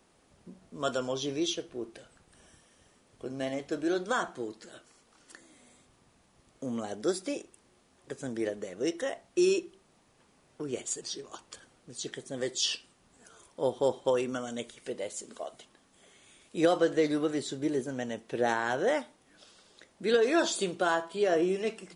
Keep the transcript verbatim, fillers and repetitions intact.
mada može više puta. Kod mene je to bilo dva puta. U mladosti, kad sam bila devojka, i u jesen života. Znači, kad sam već ohoho imala nekih pedeset godina. I oba dve ljubavi su bile za mene prave. Bilo je još simpatija i nekih